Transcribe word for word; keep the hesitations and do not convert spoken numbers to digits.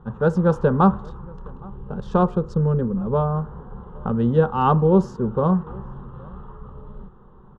Ich weiß nicht, was der macht. Da ist Scharfschützenmuni, wunderbar. Haben wir hier Armbrust, super.